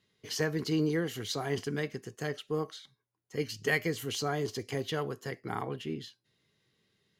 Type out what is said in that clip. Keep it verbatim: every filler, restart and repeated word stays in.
seventeen years for science to make it to textbooks. It takes decades for science to catch up with technologies.